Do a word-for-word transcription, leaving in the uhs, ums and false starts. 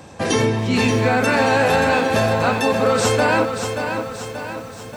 Κι η χαρά από μπροστά